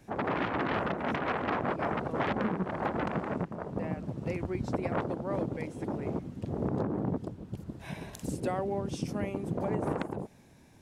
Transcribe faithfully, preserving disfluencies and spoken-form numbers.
that they reached the end of the road, basically. Star Wars trains, what is this?